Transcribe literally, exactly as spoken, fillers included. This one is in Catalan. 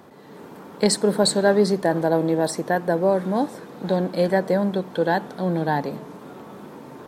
És professora visitant de la Universitat de Bournemouth, d'on ella té un doctorat honorari.